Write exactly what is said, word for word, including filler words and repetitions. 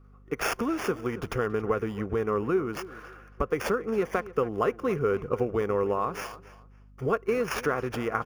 exclusively determine whether you win or lose, but they certainly affect the likelihood of a win or loss. What is strategy after